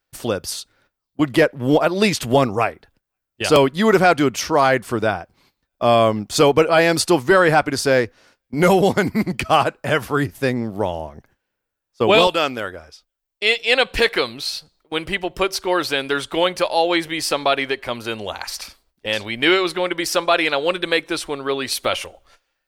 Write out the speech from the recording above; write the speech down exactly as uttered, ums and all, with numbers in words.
flips would get one, at least one right. Yeah. So you would have had to have tried for that. Um, so, but I am still very happy to say no one got everything wrong. So well, well done there, guys. In, in a pick'ems, when people put scores in, there's going to always be somebody that comes in last. And we knew it was going to be somebody, and I wanted to make this one really special.